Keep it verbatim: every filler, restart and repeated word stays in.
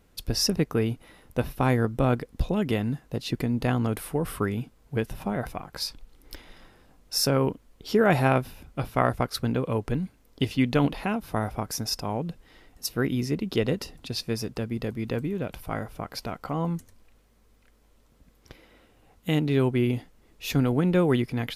specifically the Firebug plugin that you can download for free with Firefox. So here I have a Firefox window open. If you don't have Firefox installed, it's very easy to get it. Just visit w w w dot firefox dot com and it will be shown a window where you can actually